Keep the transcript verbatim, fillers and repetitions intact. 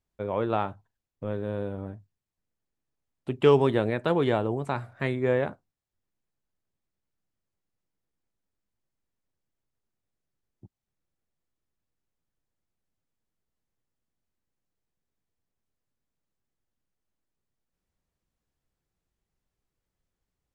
gọi là ờ, tôi chưa bao giờ nghe tới bao giờ luôn á ta, hay ghê á.